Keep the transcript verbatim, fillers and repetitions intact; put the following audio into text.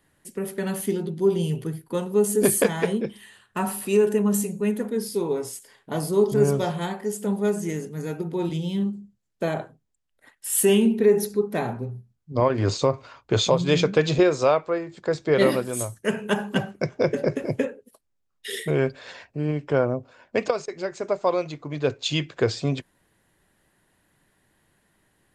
para ficar na fila do bolinho, porque quando você sai, a fila tem umas cinquenta pessoas. As outras Meu, barracas estão vazias, mas a do bolinho tá sempre é disputado. olha só. O pessoal se deixa até Uhum. de rezar para ir ficar esperando É. ali, não. É, e, caramba. Então, você- já que você está falando de comida típica, assim, de